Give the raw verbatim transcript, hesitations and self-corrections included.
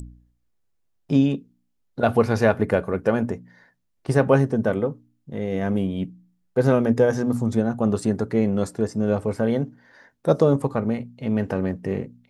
y la fuerza sea aplicada correctamente. Quizá puedas intentarlo. Eh, a mí personalmente a veces me funciona cuando siento que no estoy haciendo la fuerza bien. Trato de enfocarme en mentalmente